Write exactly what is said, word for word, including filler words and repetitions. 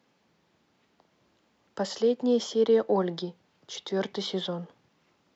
последняя серия ольги четвертый сезон